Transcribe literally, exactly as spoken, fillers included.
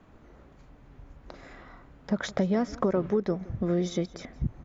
так что я скоро буду выжить